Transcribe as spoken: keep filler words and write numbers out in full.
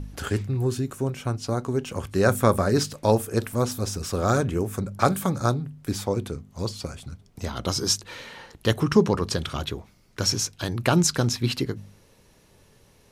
dritten Musikwunsch Hantzakowitsch, auch der verweist auf etwas, was das Radio von Anfang an bis heute auszeichnet. Ja, das ist der Kulturproduzent Radio. Das ist ein ganz, ganz wichtiger